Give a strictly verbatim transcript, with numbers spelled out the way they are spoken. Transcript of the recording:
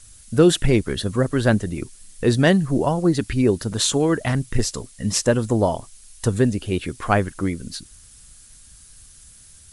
Those papers have represented you as men who always appeal to the sword and pistol instead of the law to vindicate your private grievances.